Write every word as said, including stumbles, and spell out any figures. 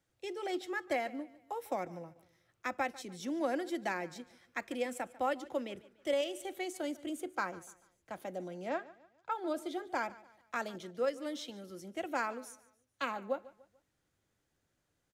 e do leite materno ou fórmula. A partir de um ano de idade, a criança pode comer três refeições principais: café da manhã, almoço e jantar, além de dois lanchinhos nos intervalos, água